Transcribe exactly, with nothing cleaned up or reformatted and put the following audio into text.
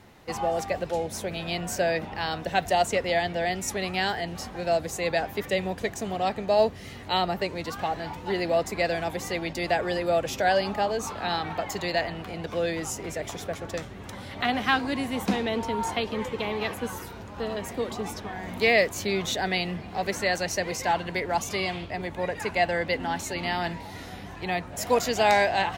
as well as get the ball swinging in. So um, to have Darcy at the other end swinging out, and with obviously about fifteen more clicks on what I can bowl, um, I think we just partnered really well together, and obviously we do that really well at Australian colours, um, but to do that in, in the blue is, is extra special too. And how good is this momentum to take into the game against the, the Scorchers tomorrow? Yeah, it's huge. I mean, obviously, as I said, we started a bit rusty and, and we brought it together a bit nicely now, and you know, Scorchers are a